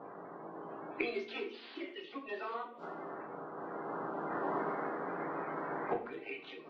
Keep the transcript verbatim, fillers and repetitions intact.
He just can't shit that's shooting his arm. Who could hit you?